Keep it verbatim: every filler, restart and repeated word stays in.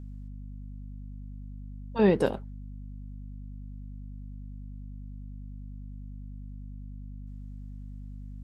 对的。